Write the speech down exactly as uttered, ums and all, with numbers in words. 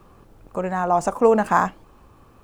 กรุณารอสักครู่นะคะ